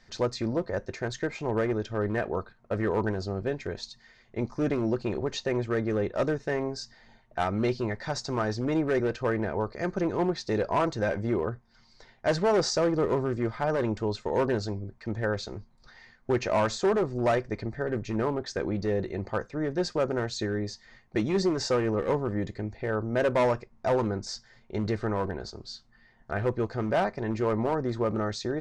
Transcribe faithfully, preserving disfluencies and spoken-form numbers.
which lets you look at the transcriptional regulatory network of your organism of interest, including looking at which things regulate other things, uh, making a customized mini regulatory network, and putting omics data onto that viewer, as well as cellular overview highlighting tools for organism comparison, which are sort of like the comparative genomics that we did in part three of this webinar series, but using the cellular overview to compare metabolic elements in different organisms. I hope you'll come back and enjoy more of these webinar series.